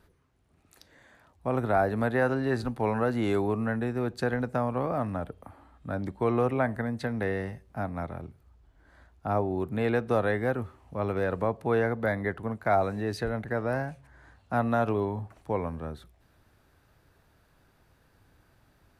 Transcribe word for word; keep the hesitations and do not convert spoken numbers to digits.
వాళ్ళకి రాజమర్యాదలు చేసిన పులంరాజు ఏ ఊరు నుండి ఇది వచ్చారండి తమరు అన్నారు. నందికొల్లూరు లంకనించండి అన్నారు వాళ్ళు. ఆ ఊరిని వెళ్ళే దొరయ్య గారు వాళ్ళ వీరబాబు పోయాక బెంగెట్టుకుని కాలం చేశాడంట కదా అన్నారు పులంరాజు.